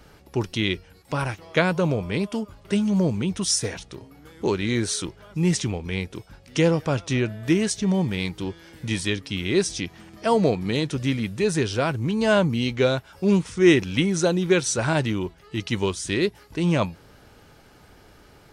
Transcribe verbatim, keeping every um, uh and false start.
porque para cada momento tem um momento certo. Por isso, neste momento, quero a partir deste momento dizer que este é o momento de lhe desejar, minha amiga, um feliz aniversário e que você tenha